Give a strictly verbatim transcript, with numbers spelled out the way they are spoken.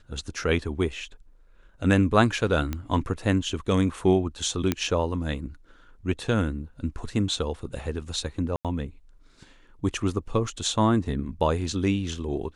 as the traitor wished, and then Blanchardin, on pretence of going forward to salute Charlemagne, returned and put himself at the head of the second army, which was the post assigned him by his liege lord